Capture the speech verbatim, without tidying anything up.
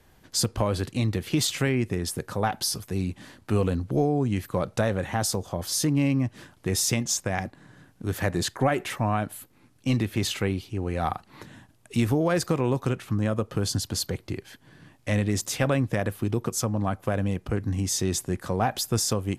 supposed end of history. There's the collapse of the Berlin Wall. You've got David Hasselhoff singing. There's sense that we've had this great triumph, end of history, here we are. You've always got to look at it from the other person's perspective. And it is telling that if we look at someone like Vladimir Putin, he says the collapse of the Soviet